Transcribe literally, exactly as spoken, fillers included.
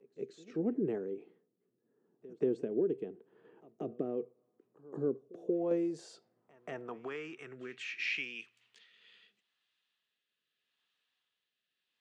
extraordinary, there's that word again, about her poise and the way in which she